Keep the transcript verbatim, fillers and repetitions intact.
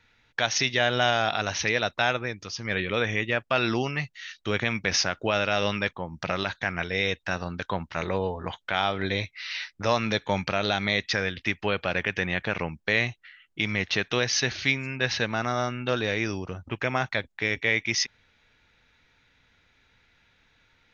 casi ya a, la- a las seis de la tarde, entonces mira, yo lo dejé ya para el lunes, tuve que empezar a cuadrar dónde comprar las canaletas, dónde comprar lo- los cables, dónde comprar la mecha del tipo de pared que tenía que romper, y me eché todo ese fin de semana dándole ahí duro. ¿Tú qué más? ¿Qué, qué, qué quisiste?